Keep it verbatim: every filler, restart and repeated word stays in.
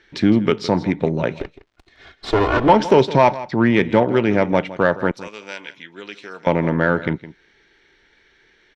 too, but some people like it. So amongst those top three, I don't really have much preference other than if you really care about an American